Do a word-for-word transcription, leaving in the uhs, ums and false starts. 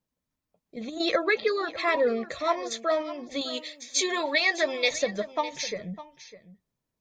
The irregular pattern comes from the pseudo-randomness of the function.